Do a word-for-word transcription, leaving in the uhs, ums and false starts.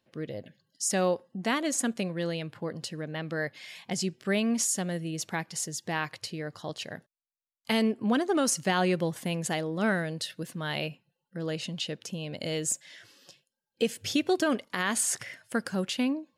rooted. So that is something really important to remember as you bring some of these practices back to your culture. And one of the most valuable things I learned with my relationship team is if people don't ask for coaching,